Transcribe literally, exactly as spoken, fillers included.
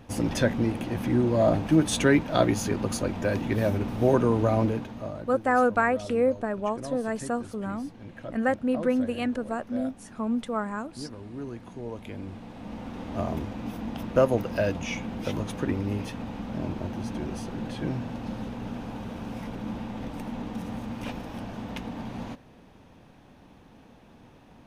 Some technique. If you uh, do it straight, obviously it looks like that. You could have a border around it. Uh, Wilt thou abide here by Walter thyself alone, and, and let me bring the imp of Upmeads like home to our house? You have a really cool looking um, beveled edge that looks pretty neat. And I'll just do this side too.